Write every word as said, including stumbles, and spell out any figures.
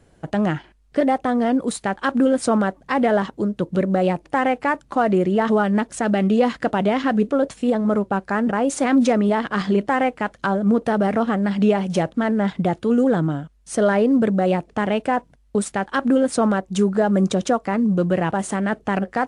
Tengah. Kedatangan Ustadz Abdul Somad adalah untuk berbayat tarekat Qadiriyah wa Naqsabandiyah kepada Habib Lutfi yang merupakan Rais M Jamiah ahli tarekat Al-Mutabarohan Nahdiyah Jatman Nahdlatul Ulama. Selain berbayat tarekat, Ustadz Abdul Somad juga mencocokkan beberapa sanad tarekat